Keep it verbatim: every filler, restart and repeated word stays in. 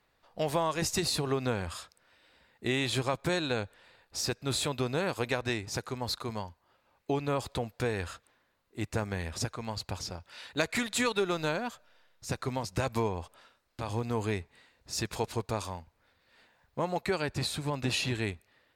On va en rester sur l'honneur. Et je rappelle cette notion d'honneur. Regardez, ça commence comment ? Honore ton père et ta mère. Ça commence par ça. La culture de l'honneur, ça commence d'abord par honorer ses propres parents. Moi, mon cœur a été souvent déchiré